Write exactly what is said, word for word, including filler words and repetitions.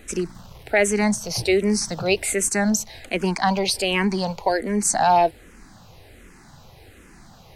The presidents, the students, the Greek systems, I think, understand the importance of